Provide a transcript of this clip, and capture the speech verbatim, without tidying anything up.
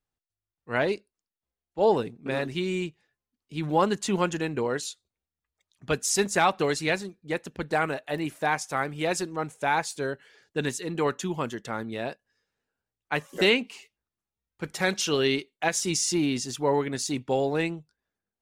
right? Bowling, man. Mm-hmm. He he won the two hundred indoors, but since outdoors, he hasn't yet to put down a, any fast time. He hasn't run faster than his indoor two hundred time yet. I think yeah. potentially S E Cs is where we're going to see Bowling